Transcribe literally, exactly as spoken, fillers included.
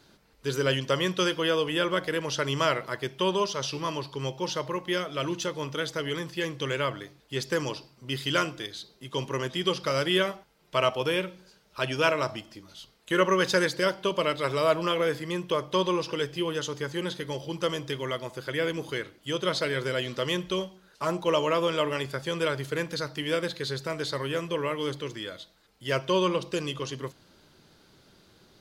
Desde el Ayuntamiento de Collado Villalba queremos animar a que todos asumamos como cosa propia la lucha contra esta violencia intolerable y estemos vigilantes y comprometidos cada día para poder ayudar a las víctimas. Quiero aprovechar este acto para trasladar un agradecimiento a todos los colectivos y asociaciones que conjuntamente con la Concejalía de Mujer y otras áreas del Ayuntamiento han colaborado en la organización de las diferentes actividades que se están desarrollando a lo largo de estos días, y a todos los técnicos y profesionales